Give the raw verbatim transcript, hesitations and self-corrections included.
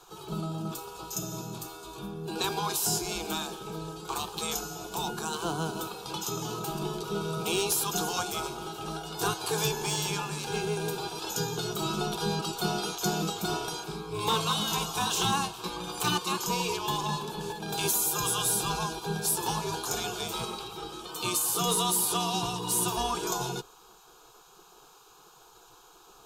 Nemoj sine protiv Boga, nisu tvoji takvi bili. Ma najteže kad je bilo, i suzu su svoju krili, i suzu su svoju